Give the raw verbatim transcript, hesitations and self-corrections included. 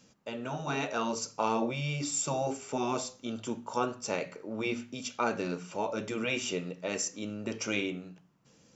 And nowhere else are we so forced into contact with each other for a duration as in the train.